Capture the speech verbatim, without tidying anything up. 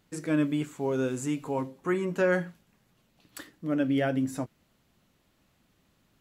is going to be for the Z Corp printer. I'm going to be adding some